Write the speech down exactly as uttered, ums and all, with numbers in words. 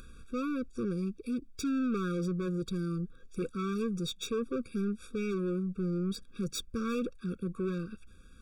Far up the lake, eighteen miles above the town, the eye of this cheerful campfire of booms had spied out a graph,